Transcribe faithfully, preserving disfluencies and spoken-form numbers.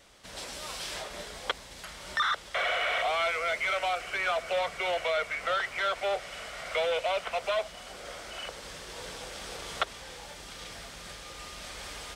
All right, when I get them on scene, I'll talk to them, but I'd be very careful. Go up, above.